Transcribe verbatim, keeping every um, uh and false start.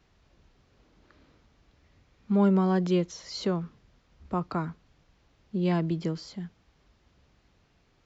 мой молодец все пока я обиделся